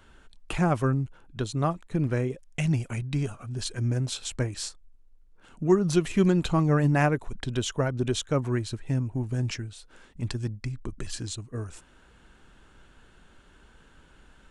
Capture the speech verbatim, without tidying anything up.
Cavern does not convey any idea of this immense space. Words of human tongue are inadequate to describe the discoveries of him who ventures into the deep abysses of earth.